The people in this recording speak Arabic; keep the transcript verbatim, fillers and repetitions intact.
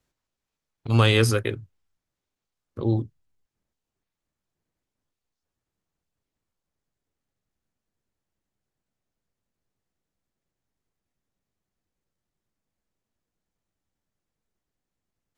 مميزة كده. قول.